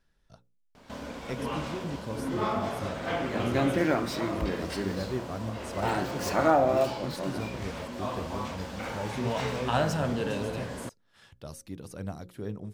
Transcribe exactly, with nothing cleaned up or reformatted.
Explodieren die Kosten mit der Zeit? 영양제를 안 쓰는 거예요, 집에서. 아, 사과하고 insbesondere aufgrund der hohen Energiepreise. Nur a는 사람들은 이렇게. Das geht aus einer aktuellen Umfrage